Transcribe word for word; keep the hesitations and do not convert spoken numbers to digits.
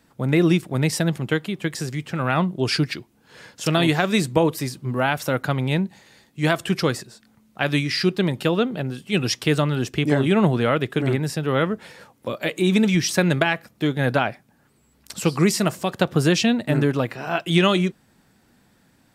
When they leave, when they send them from Turkey, Turkey says, if you turn around, we'll shoot you. So now you have these boats, these rafts that are coming in. You have two choices. Either you shoot them and kill them, and you know there's kids on there, there's people. Yeah. You don't know who they are. They could yeah. be innocent or whatever. But even if you send them back, they're going to die. So Greece in a fucked up position, and mm. they're like, ah, you know, you...